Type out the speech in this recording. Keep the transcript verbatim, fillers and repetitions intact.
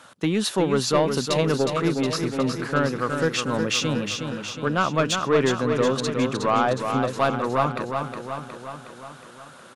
The useful results obtainable previously from the current of a frictional machine were not much greater than those to be derived from the flight of a rocket.